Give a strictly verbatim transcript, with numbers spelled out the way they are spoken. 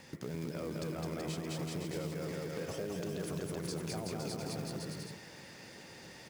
in uh, denominations that hold the different points of Calvinism.